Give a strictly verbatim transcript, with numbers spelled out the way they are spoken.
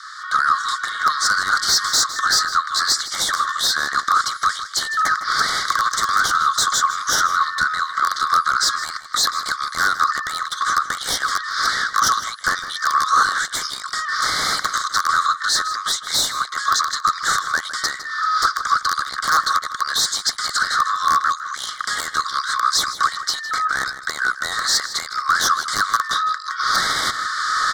Dans leur ambiance, avertissement sont précédents aux institutions de Bruxelles et aux partis politiques. Les ruptures majeures sont sur le long chemin entamé au lendemain de la Seconde Guerre mondiale par des pays autrefois belligérants, aujourd'hui amis dans leur rêve d'union. Et pourtant, le vote de cette constitution était présenté comme une formalité. Au printemps deux mille quatre, les pronostics étaient très favorables au oui. Les deux grandes formations politiques, le M P et le P S, étaient majoritairement pour.